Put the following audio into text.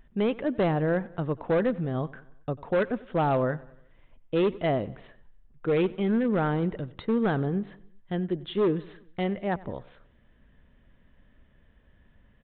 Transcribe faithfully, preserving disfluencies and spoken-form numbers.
Make a batter of a quart of milk, a quart of flour, eight eggs. Grate in the rind of two lemons and the juice and apples.